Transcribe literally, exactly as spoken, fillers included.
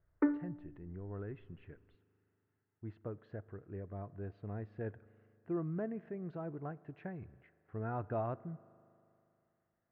tented in your relationships. We spoke separately about this, and I said, there are many things I would like to change, from our garden